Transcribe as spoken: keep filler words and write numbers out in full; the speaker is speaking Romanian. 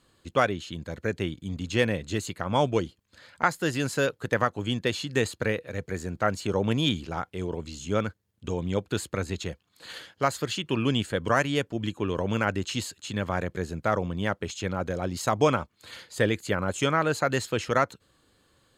compozitorei și interpretei indigene Jessica Mauboy. Astăzi însă câteva cuvinte și despre reprezentanții României la Eurovision două mii optsprezece. La sfârșitul lunii februarie, publicul român a decis cine va reprezenta România pe scena de la Lisabona. Selecția națională s-a desfășurat